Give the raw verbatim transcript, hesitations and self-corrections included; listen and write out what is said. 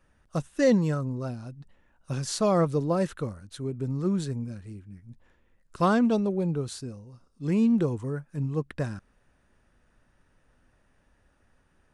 A thin young lad, a hussar of the Life-Guards who had been losing that evening, climbed on the window-sill, leaned over, and looked down.